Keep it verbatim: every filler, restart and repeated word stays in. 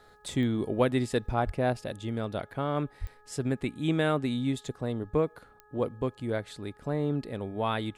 to what did he said podcast at gmail dot com. Submit the email that you used to claim your book, what book you actually claimed, and why you